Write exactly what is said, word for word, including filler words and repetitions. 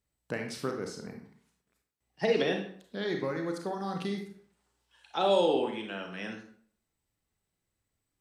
Thanks for listening. Hey, man. Hey, buddy. What's going on, Keith? Oh, you know, man.